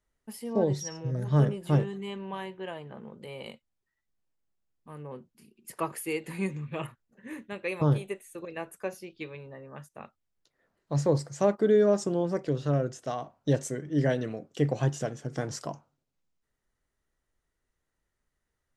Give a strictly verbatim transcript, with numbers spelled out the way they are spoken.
私はですね、そうですね。もう本当はい、にはい。じゅうねんまえぐらいなので、あの、学生というのがなんか今はい。聞いててすごい懐かしい気分になりました。あ、そうですか。サークルは、その、さっきおっしゃられてたやつ以外にも結構入ってたりされたんですか？